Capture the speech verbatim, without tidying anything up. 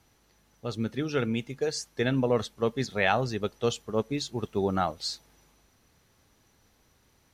Les matrius hermítiques tenen valors propis reals i vectors propis ortogonals.